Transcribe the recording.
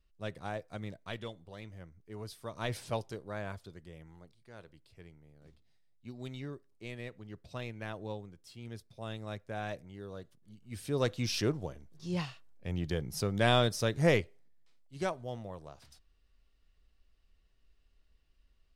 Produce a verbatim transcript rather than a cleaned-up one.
Like, I, I mean, I don't blame him. It was from, I felt it right after the game. I'm like, you got to be kidding me. Like, you, when you're in it, when you're playing that well, when the team is playing like that, and you're like, you, you feel like you should win. Yeah. And you didn't. So now it's like, hey, you got one more left.